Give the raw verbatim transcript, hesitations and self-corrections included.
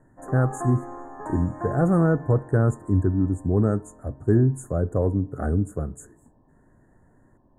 Herzlich im P R Podcast Interview des Monats April zweitausenddreiundzwanzig.